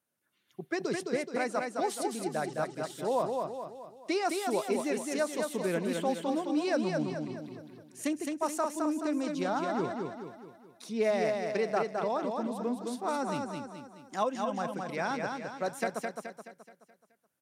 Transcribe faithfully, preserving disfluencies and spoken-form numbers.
O P dois P traz a possibilidade da pessoa ter a sua, exercer a sua soberania e sua autonomia no mundo, sem ter que passar por um intermediário que é predatório, como os bancos fazem. A Original Mai foi criada para, de certa forma,